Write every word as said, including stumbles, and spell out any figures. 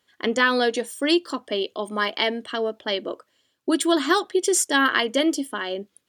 and download your free copy of my Empower Playbook, which will help you to start identifying